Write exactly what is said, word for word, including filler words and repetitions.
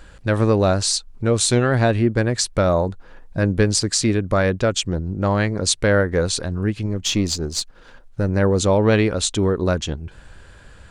Nevertheless, no sooner had he been expelled and been succeeded by a Dutchman gnawing asparagus and reeking of cheeses, than there was already a Stuart legend.